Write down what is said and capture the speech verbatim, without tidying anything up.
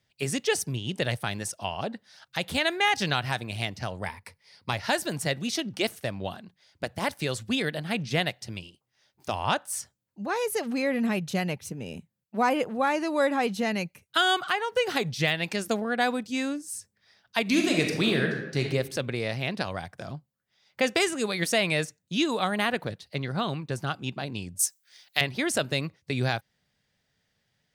Is it just me that I find this odd? I can't imagine not having a hand-towel rack. My husband said we should gift them one, but that feels weird and hygienic to me. Thoughts? Why is it weird and hygienic to me? Why Why the word hygienic? Um, I don't think hygienic is the word I would use. I do think it's weird to gift somebody a hand-towel rack, though. Because basically what you're saying is, you are inadequate and your home does not meet my needs. And here's something that you have